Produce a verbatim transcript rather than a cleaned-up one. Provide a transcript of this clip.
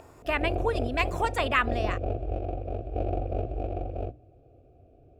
แกแม่งพูดอย่างนี้แม่งโคตรใจดำเลยอะ